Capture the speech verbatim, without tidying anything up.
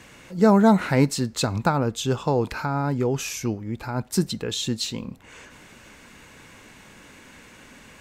要让孩子长大了之后，他有属于他自己的事情。